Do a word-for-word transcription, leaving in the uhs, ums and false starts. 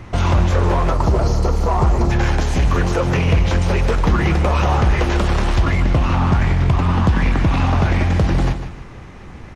Hunter on a quest to find secrets of the ancients, leave the green behind.